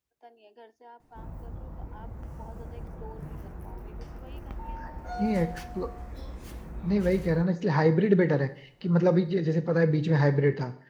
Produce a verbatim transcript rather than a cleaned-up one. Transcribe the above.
पता नहीं है, घर से आप काम कर रहे हो तो आप बहुत ज़्यादा एक्सप्लोर नहीं कर पाओगे, क्योंकि वही घर में सब नहीं लोग हैं। एक्सप्लो नहीं, वही कह रहा ना, इसलिए हाइब्रिड बेटर है कि मतलब अभी जे- जैसे पता है बीच में हाइब्रिड था,